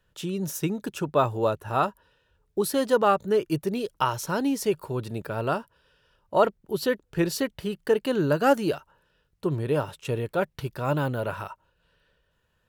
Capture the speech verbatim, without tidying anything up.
चीन सिंक छुपा हुआ था, उसे जब आपने इतनी आसानी से खोज निकाला और उसे फिर से ठीक करके लगा दिया तो मेरे आश्चर्य का ठिकाना न रहा।